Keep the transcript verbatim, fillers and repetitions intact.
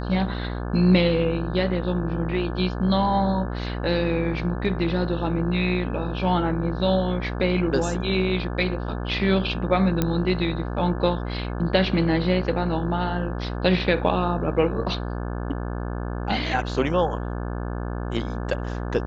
tient. Mais il y a des hommes aujourd'hui, ils disent non, euh, je m'occupe déjà de ramener l'argent à la maison, je paye le Ben, c'est- loyer, je paye les factures, je peux pas me demander de, de faire encore une tâche ménagère, c'est pas normal. Ça, je fais quoi? Blablabla. ah, absolument. Et t'as- t'as-